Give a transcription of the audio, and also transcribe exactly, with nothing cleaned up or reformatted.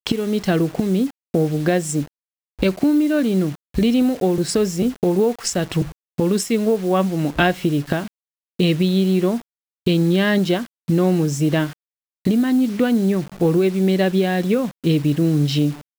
kilomita lukumi obugazi. Ekkuumiro lino lirimu olusozi olwokusatu olusinga obuwanvu mu Afirika, ebiyiriro, ennyanja n'omuzira. Limanyiddwa nnyo olw'ebimera byalyo ebirungi.